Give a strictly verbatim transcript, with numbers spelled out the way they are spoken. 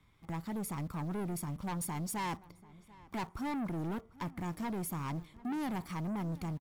ราคาโดยสารของเรือโดยสารคลองแสนแสบปรับเพิ่มหรือลดอัตราค่าโดยสารเมื่อราคาน้ำมันมีการ